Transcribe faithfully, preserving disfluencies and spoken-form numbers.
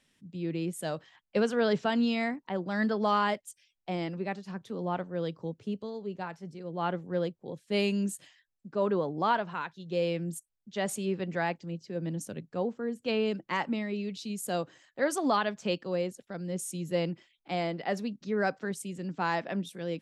beauty. So it was a really fun year. I learned a lot, and we got to talk to a lot of really cool people. We got to do a lot of really cool things, go to a lot of hockey games. Jesse even dragged me to a Minnesota Gophers game at Mariucci. So there's a lot of takeaways from this season. And as we gear up for season five, I'm just really